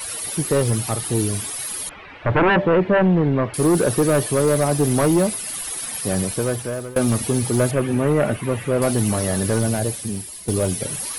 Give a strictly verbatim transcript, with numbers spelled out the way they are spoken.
فاهم حرفيا. فطبعا ساعتها ان المفروض اسيبها شويه بعد الميه، يعني اسيبها شويه بدل ما تكون كلها شرب ميه، اسيبها شويه بعد الميه، يعني ده اللي انا عرفته في الوالده.